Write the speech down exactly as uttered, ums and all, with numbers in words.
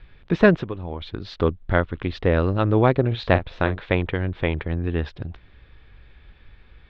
The sensible horses stood perfectly still, and the waggoner's steps sank fainter and fainter in the distance.